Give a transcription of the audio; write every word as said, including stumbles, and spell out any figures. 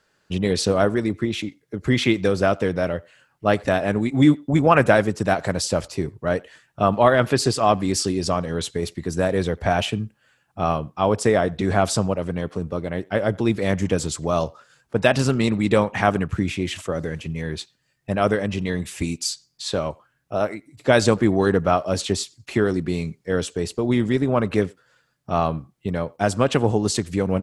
engineers. So I really appreciate appreciate those out there that are like that. And we we we want to dive into that kind of stuff too, right? Um, our emphasis obviously is on aerospace because that is our passion. Um, I would say I do have somewhat of an airplane bug, and I, I believe Andrew does as well. But that doesn't mean we don't have an appreciation for other engineers and other engineering feats. So uh, you guys don't be worried about us just purely being aerospace, but we really want to give, um, you know, as much of a holistic view on